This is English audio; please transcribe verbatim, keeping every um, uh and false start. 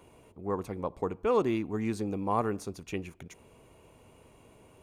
Where we're talking about portability, we're using the modern sense of change of control